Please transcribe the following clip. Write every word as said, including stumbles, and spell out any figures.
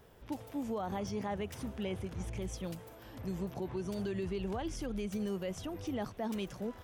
Pour pouvoir agir avec souplesse et discrétion, nous vous proposons de lever le voile sur des innovations qui leur permettront